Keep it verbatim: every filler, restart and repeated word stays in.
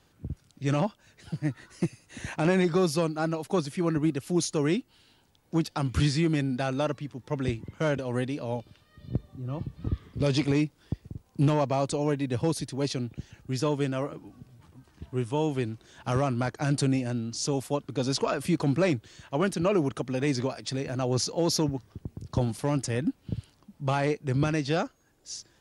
you know? And then it goes on. And of course, if you want to read the full story, which I'm presuming that a lot of people probably heard already or, you know, logically know about already, the whole situation resolving, uh, revolving around Marc Anthony and so forth, because there's quite a few complaints. I went to Nollywood a couple of days ago, actually, and I was also confronted by the manager